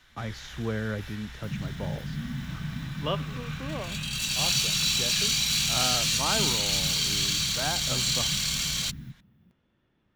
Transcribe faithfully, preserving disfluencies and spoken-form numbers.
I swear I didn't touch my balls. Lovely. Oh, cool. Awesome. Jesse? Uh, my roll is that of the